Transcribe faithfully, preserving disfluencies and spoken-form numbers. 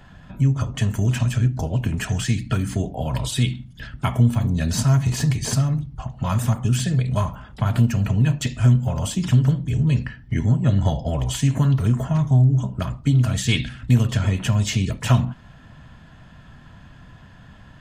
要求政府採取果斷措施對付俄羅斯。白宮發言人沙奇星期三傍晚發表聲明話，拜登總統一直向俄羅斯總統表明，如果任何俄羅斯軍隊跨過烏克蘭邊界線，呢個就係再次入侵。